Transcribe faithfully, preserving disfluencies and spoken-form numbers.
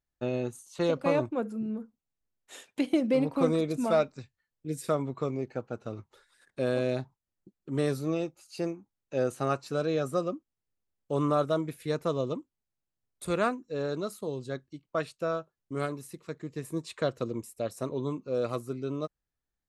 Ee, şey Şaka yapalım. yapmadın mı? Beni, beni Bu konuyu korkutma. lütfen lütfen bu konuyu kapatalım. Ee, Mezuniyet için e, sanatçılara yazalım. Onlardan bir fiyat alalım. Tören e, nasıl olacak? İlk başta mühendislik fakültesini çıkartalım istersen. Onun e, hazırlığını